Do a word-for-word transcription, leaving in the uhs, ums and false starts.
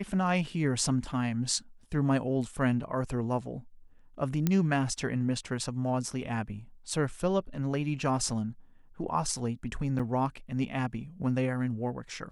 and I hear sometimes, through my old friend Arthur Lovell, of the new master and mistress of Maudesley Abbey, Sir Philip and Lady Jocelyn, who oscillate between the Rock and the Abbey when they are in Warwickshire.